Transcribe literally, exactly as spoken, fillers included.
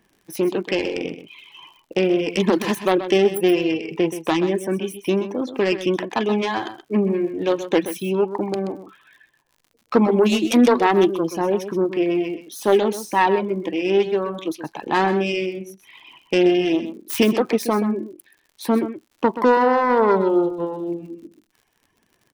Siento que eh, en otras partes de, de España son distintos, pero aquí en Cataluña mmm, los percibo como, como muy endogámicos, ¿sabes? Como que solo salen entre ellos, los catalanes. Eh, siento que son, son poco